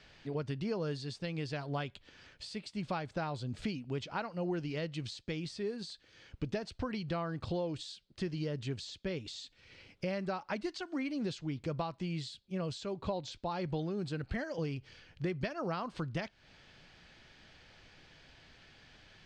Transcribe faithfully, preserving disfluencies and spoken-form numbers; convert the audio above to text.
what the deal is, this thing is at like sixty-five thousand feet, which I don't know where the edge of space is, but that's pretty darn close to the edge of space. And uh, I did some reading this week about these, you know, so-called spy balloons, and apparently they've been around for decades.